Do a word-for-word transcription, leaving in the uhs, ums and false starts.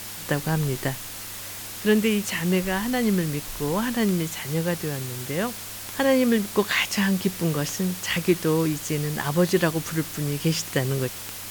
있다고 합니다. 그런데 이 자매가 하나님을 믿고 하나님의 자녀가 되었는데요. 하나님을 믿고 가장 기쁜 것은 자기도 이제는 아버지라고 부를 분이 계시다는 것.